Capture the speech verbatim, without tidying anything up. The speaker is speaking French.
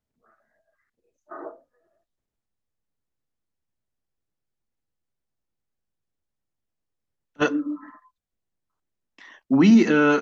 Euh, oui, euh,